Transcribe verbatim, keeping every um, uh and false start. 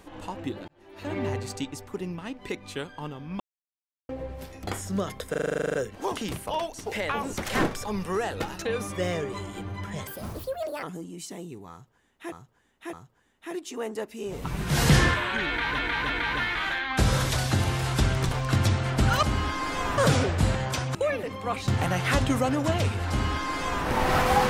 popular. Her Majesty is putting my picture on a smartphone, key fobs, oh, pens, oh, caps, umbrella. It's very impressive. If you really are who you say you are, how, how, how did you end up here? Oh. Toilet brush, and I had to run away.